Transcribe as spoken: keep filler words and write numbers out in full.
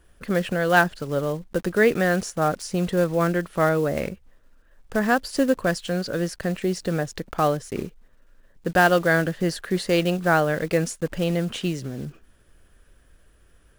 The Commissioner laughed a little, but the great man's thoughts seemed to have wandered far away, perhaps to the questions of his country's domestic policy, the battleground of his crusading valor against the Paynim Cheeseman.